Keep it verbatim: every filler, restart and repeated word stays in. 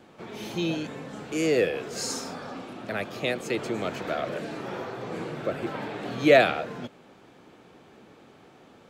He is, and I can't say too much about it, but he, yeah.